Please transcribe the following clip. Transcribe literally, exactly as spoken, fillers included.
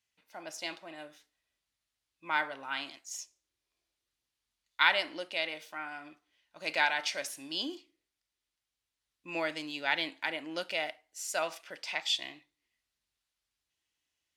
from a standpoint of my reliance. I didn't look at it from, okay, God, I trust me more than you. I didn't I didn't look at self-protection